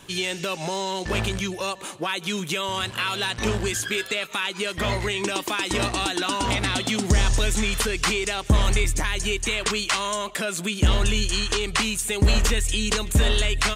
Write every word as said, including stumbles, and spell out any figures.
In the morning, waking you up while you yawn. All I do is spit that fire, go ring the fire alarm. And all you rappers need to get up on this diet that we on, cause we only eating beats and we just eat them till they come.